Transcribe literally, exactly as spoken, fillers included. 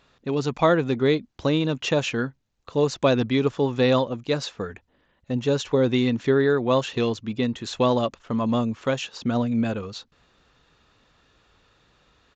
It was a part of the great plain of Cheshire, close by the beautiful Vale of Gesford, and just where the inferior Welsh hills begin to swell up from among fresh-smelling meadows.